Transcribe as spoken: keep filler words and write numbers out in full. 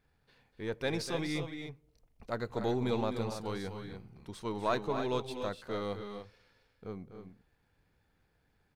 Je tenisový, tak ako Bohumil má ten svoj, tú svoju vlajkovú loď, tak